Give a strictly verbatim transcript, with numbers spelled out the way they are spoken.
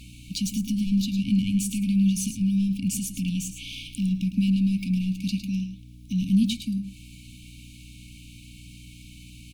Často to vidím třeba i na Instagramu, že se omlouvám v Insta Stories a pak mi jedna moje kamarádka řekla, ale Aničko,